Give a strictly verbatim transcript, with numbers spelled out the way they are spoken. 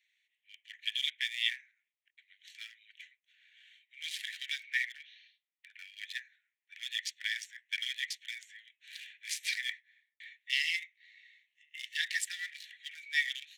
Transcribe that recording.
porque yo le pedía, porque me gustaba mucho, unos frijoles negros de la olla, de la olla express, de, de la olla express, digo, este, y, y ya que estaban los frijoles negros,